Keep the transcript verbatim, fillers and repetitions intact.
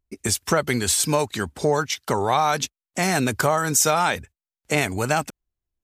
is prepping to smoke your porch, garage, and the car inside. And without the